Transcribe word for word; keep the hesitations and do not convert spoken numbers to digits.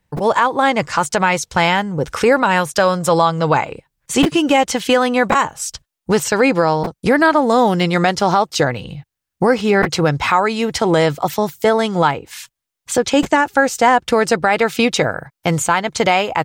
We'll outline a customized plan with clear milestones along the way, so you can get to feeling your best. With Cerebral, you're not alone in your mental health journey. We're here to empower you to live a fulfilling life. So take that first step towards a brighter future and sign up today at